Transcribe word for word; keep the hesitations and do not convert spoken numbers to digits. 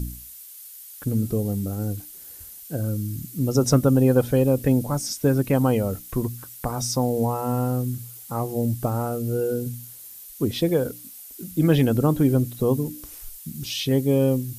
que não me estou a lembrar. Um, mas a de Santa Maria da Feira tenho quase certeza que é a maior, porque passam lá à vontade. Ui, chega, imagina, durante o evento todo chega